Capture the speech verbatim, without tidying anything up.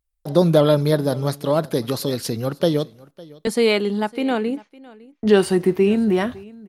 Donde hablan mierda nuestro arte. Yo soy el señor Peyot. Yo soy el Isla Pinoli. Yo soy Titi India.